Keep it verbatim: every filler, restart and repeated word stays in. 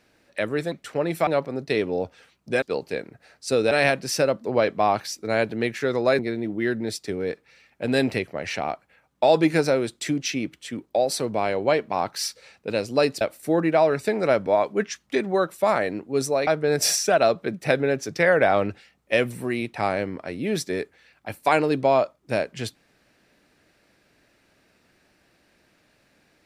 everything twenty-five up on the table, that's built in. So then I had to set up the white box, then I had to make sure the light didn't get any weirdness to it, and then take my shot. All because I was too cheap to also buy a white box that has lights. That forty dollars thing that I bought, which did work fine, was like five minutes of setup and ten minutes of teardown every time I used it. I finally bought that just